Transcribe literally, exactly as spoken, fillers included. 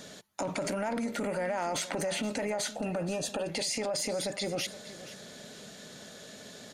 El Patronat li atorgarà els poders notarials convenients per exercir les seves atribucions.